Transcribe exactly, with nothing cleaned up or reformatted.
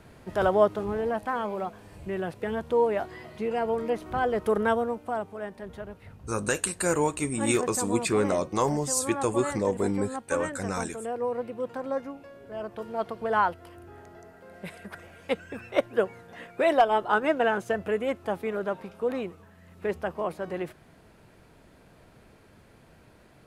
La vuotano nella tavola, nella spianatoia, giravano le spalle, tornavano qua, polenta non c'era più. За декілька років її озвучили на одному з світових новинних телеканалів. Quella a me me l'hanno sempre detta fino da piccolina, questa cosa delle